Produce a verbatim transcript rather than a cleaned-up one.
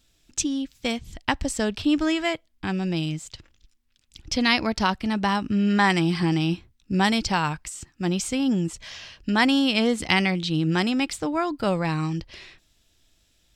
fifth episode. Can you believe it? I'm amazed. Tonight we're talking about money, honey. Money talks. Money sings. Money is energy. Money makes the world go round.